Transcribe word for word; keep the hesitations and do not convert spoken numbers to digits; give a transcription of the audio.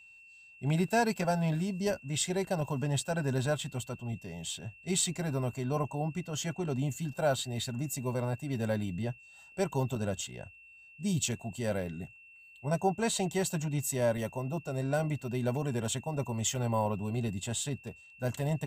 I militari che vanno in Libia vi si recano col benestare dell'esercito statunitense. Essi credono che il loro compito sia quello di infiltrarsi nei servizi governativi della Libia per conto della C I A. Dice Cucchiarelli: una complessa inchiesta giudiziaria condotta nell'ambito dei lavori della seconda commissione Moro duemiladiciassette dal tenente